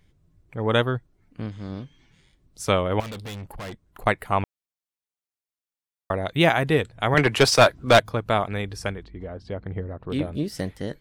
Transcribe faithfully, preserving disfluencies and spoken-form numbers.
or whatever. Mm-hmm. So it wound up being quite quite common. Yeah, I did. I wanted to just that that clip out and then need to send it to you guys so y'all can hear it after we're you, done. You sent it.